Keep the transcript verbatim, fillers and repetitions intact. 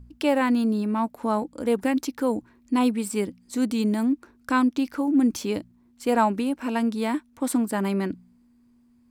केरानिनि मावख'आव रेबगान्थिखौ नायबिजिर जुदि नों काउन्टीखौ मोनथियो जेराव बे फालांगिया फसंजानायमोन।